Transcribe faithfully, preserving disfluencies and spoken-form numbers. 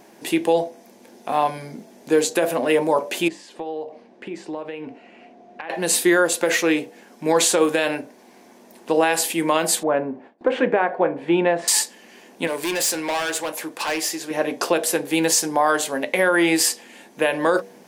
people. Um, there's definitely a more peaceful, peace-loving atmosphere, especially more so than the last few months when, especially back when Venus, you know, Venus and Mars went through Pisces. We had eclipse and Venus and Mars were in Aries. Then Mercury